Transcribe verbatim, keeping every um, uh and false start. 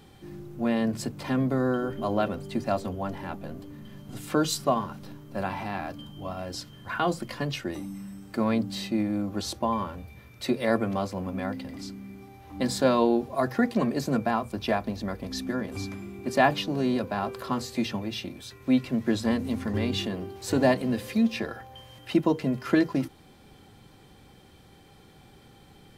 When September eleventh, two thousand one happened, the first thought that I had was, how's the country going to respond to Arab and Muslim Americans? And so our curriculum isn't about the Japanese American experience. It's actually about constitutional issues. We can present information so that in the future, people can critically